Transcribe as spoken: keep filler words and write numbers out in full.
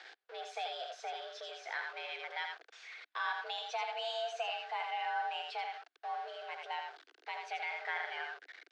सही सही चीज़ आपने मतलब आप नेचर भी सेव कर रहे हो, नेचर को भी मतलब कंसिडर कर रहे हो,